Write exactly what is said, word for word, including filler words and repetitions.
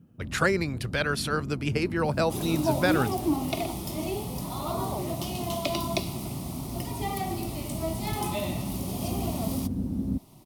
like training to better serve the behavioral health needs of veterans.